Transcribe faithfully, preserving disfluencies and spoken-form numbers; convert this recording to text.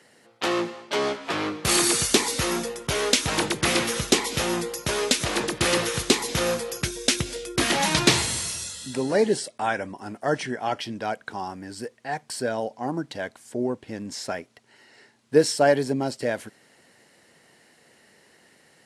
The latest item on archery auction dot com is the X L Armortek four pin sight. This sight is a must-have for